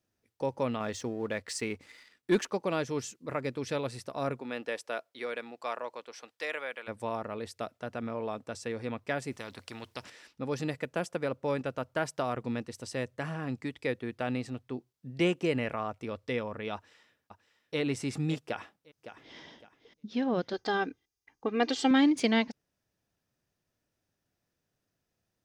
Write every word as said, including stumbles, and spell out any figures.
kokonaisuudeksi. Yksi kokonaisuus rakentuu sellaisista argumenteista, joiden mukaan rokotus on terveydelle vaarallista. Tätä me ollaan tässä jo hieman käsiteltykin, mutta mä voisin ehkä tästä vielä pointata tästä argumentista se, että tähän kytkeytyy tämä niin sanottu degeneraatioteoria. Eli siis mikä? mikä? Joo, tota, kun mä tuossa mainitsin aika